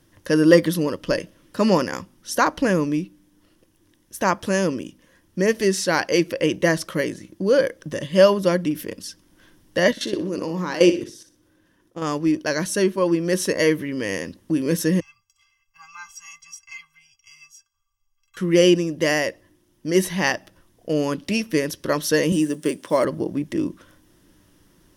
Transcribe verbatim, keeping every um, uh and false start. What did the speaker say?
because the Lakers want to play. Come on now. Stop playing with me. Stop playing with me. Memphis shot eight for eight. That's crazy. Where the hell was our defense? That shit went on hiatus. Uh, we like I said before, we missing Avery, man. We missing him. And I'm not saying just Avery is creating that mishap on defense, but I'm saying he's a big part of what we do.